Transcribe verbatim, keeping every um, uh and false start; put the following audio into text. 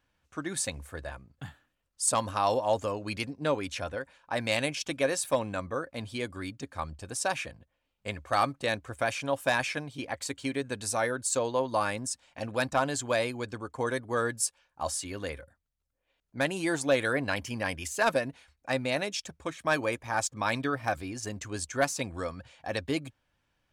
producing for them. Somehow, although we didn't know each other, I managed to get his phone number and he agreed to come to the session. In prompt and professional fashion, he executed the desired solo lines and went on his way with the recorded words, "I'll see you later." Many years later, in nineteen ninety-seven, I managed to push my way past Minder Heavies into his dressing room at a big